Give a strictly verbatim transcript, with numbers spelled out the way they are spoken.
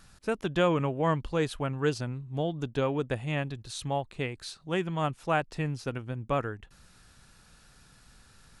Set the dough in a warm place when risen. Mold the dough with the hand into small cakes. Lay them on flat tins that have been buttered.